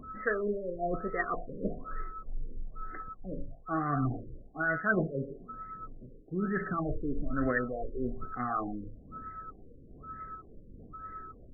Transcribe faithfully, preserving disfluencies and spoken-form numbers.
Turning away to doubt me. Um, I kind of like, through this conversation in a way that is, um,